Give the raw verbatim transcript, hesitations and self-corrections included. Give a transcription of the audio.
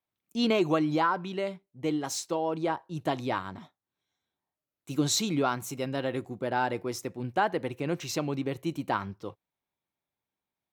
ineguagliabile della storia italiana. Ti consiglio anzi di andare a recuperare queste puntate perché noi ci siamo divertiti tanto.